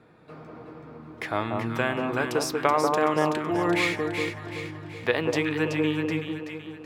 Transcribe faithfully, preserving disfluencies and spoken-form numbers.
Come then, let us bow down and worship, bending the knee.